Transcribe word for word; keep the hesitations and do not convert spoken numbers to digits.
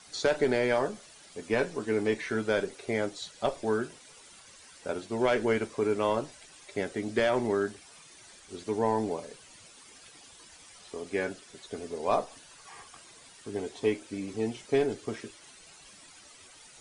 Second A-arm, again, we're going to make sure that it cants upward. That is the right way to put it on. Canting downward is the wrong way. So again, it's going to go up. We're going to take the hinge pin and push it